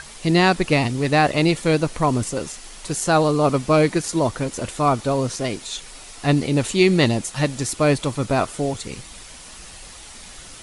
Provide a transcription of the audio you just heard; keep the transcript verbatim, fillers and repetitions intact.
He now began, without any further promises, to sell a lot of bogus lockets at five dollars each, and in a few minutes had disposed of about forty.